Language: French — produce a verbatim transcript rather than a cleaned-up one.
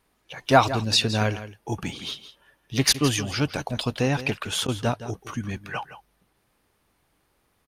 La garde nationale obéit. L'explosion jeta contre terre quelques soldats aux plumets blancs.